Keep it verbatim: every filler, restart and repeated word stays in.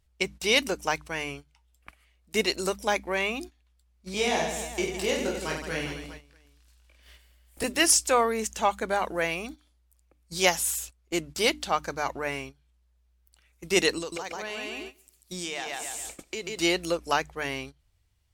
It did look like rain. Did it look like rain? Yes, it did look like rain. Did this story talk about rain? Yes, it did talk about rain. Did it look like rain? Yes, it did look like rain.